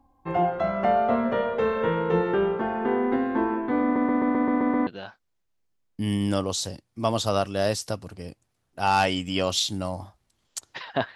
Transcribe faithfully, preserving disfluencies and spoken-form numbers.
¿Verdad? No lo sé. Vamos a darle a esta porque... Ay, Dios, no.